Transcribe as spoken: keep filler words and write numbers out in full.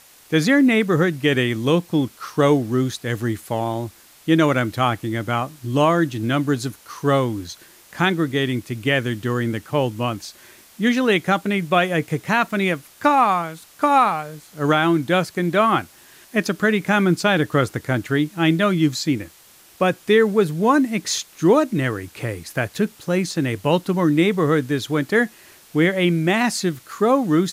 Does your neighborhood get a local crow roost every fall? You know what I'm talking about. Large numbers of crows congregating together during the cold months, usually accompanied by a cacophony of caws, caws around dusk and dawn. It's a pretty common sight across the country. I know you've seen it. But there was one extraordinary case that took place in a Baltimore neighborhood this winter where a massive crow roost